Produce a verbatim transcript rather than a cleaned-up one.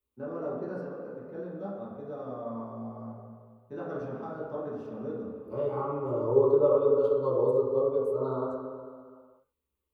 انما لو كده زي ما انت بتتكلم، لا كده كده احنا مش هنحقق التارجت الشهري ده. لا يا عم، هو كده الراجل ده شكله بوظ التارجت، فانا